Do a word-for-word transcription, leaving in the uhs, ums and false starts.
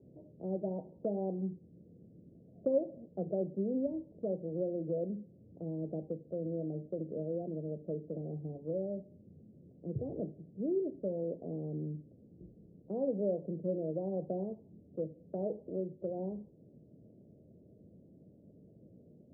I got some soap, a gardenia, smells really good. Uh, I got this thing near my sink area. I'm going to replace the one I have there. I got a beautiful um, olive oil container a while back. The spout was glass.